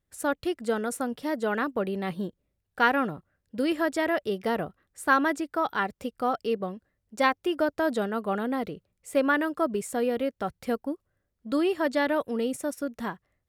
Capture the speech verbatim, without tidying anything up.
ସଠିକ୍ ଜନସଂଖ୍ୟା ଜଣାପଡ଼ି ନାହିଁ, କାରଣ ଦୁଇ ହଜାର ଏଗାର ସାମାଜିକ ଆର୍ଥିକ ଏବଂ ଜାତିଗତ ଜନଗଣନାରେ ସେମାନଙ୍କ ବିଷୟରେ ତଥ୍ୟକୁ ଦୁଇ ହଜାର ଉଣେଇଶ ସୁଦ୍ଧା